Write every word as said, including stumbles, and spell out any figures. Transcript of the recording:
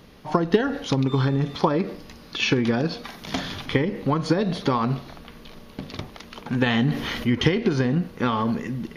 right there. So I'm gonna go ahead and hit play to show you guys. Okay, once that's done, then your tape is in. Um,